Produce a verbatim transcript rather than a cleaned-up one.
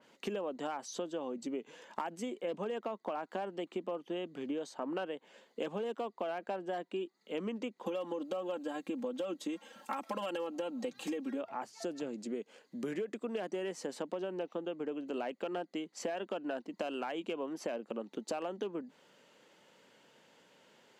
देखिले मध्य आश्चर्य होइजिबे। आज एभली एक कलाकार देखि परथुए वीडियो सामना रे एभली एक कलाकार जाकी एमिटी खोल मृदंग जाकी बजाउछि आपण माने मध्य देखिले वीडियो आश्चर्य होइजिबे। वीडियोटी को निहाती शेष पर्यंत देखंतु। वीडियो को जदि लाइक करनाती शेयर करनाती ता लाइक एवं शेयर करंतु। चलंतु